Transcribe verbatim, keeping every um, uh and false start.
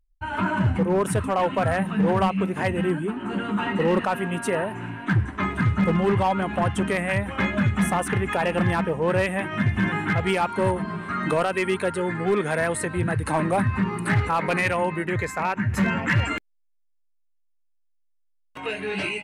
तो रोड से थोड़ा ऊपर है, रोड आपको दिखाई दे रही होगी, तो रोड काफ़ी नीचे है। तो मूल गांव में हम पहुंच चुके हैं, सांस्कृतिक कार्यक्रम यहाँ पे हो रहे हैं। अभी आपको गौरा देवी का जो मूल घर है उसे भी मैं दिखाऊंगा, आप बने रहो वीडियो के साथ।